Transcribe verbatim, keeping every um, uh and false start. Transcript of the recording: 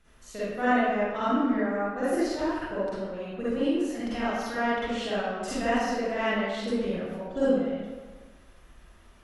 Stood front of it on the mural was a stuffed bluewing with wings and tails spread to show to best advantage the beautiful plumage.